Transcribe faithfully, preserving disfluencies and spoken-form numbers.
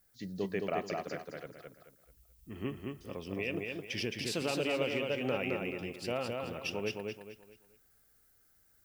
do tej práce, ktoré treba. Uh-huh, rozumiem. Čiže ty sa zameriavaš jednak na jednotlivca, ako na človek,